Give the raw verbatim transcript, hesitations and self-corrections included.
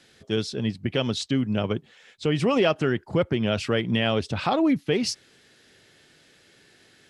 this, and he's become a student of it. So he's really out there equipping us right now as to how do we face